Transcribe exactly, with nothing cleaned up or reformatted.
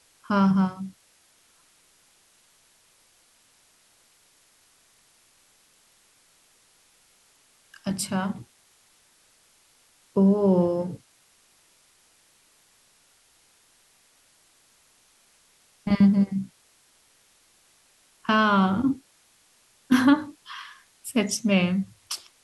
हाँ हाँ। अच्छा। ओ। हम्म हम्म। हाँ। सच में।